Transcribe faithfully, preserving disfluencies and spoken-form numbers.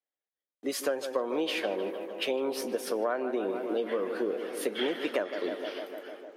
This transformation changed the surrounding neighborhood significantly.